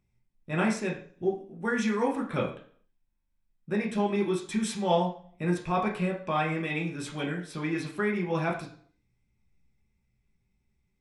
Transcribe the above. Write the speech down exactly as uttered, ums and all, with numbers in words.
And I said, well, where's your overcoat? Then he told me it was too small and his papa can't buy him any this winter, so he is afraid he will have to